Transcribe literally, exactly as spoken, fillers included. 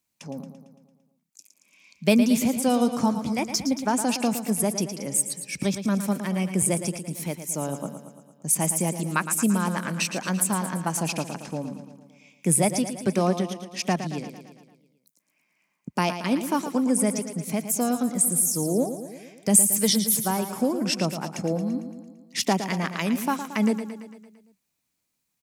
Wenn die Fettsäure komplett mit Wasserstoff gesättigt ist, spricht man von einer gesättigten Fettsäure. Das heißt, sie hat die maximale Anzahl an Wasserstoffatomen. Gesättigt bedeutet stabil. Bei einfach ungesättigten Fettsäuren ist es so, dass zwischen zwei Kohlenstoffatomen statt einer einfach eine